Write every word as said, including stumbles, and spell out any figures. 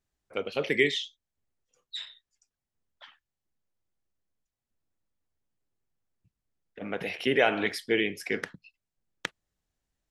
انت دخلت جيش؟ لما تحكي لي عن الاكسبيرينس كده.